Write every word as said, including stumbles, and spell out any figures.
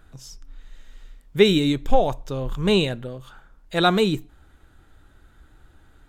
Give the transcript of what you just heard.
Vi är ju pater, meder, elamiter.